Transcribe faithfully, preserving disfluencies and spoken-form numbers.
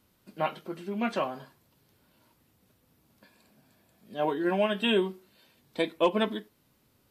not to put too much on. Now what you're going to want to do, take open up your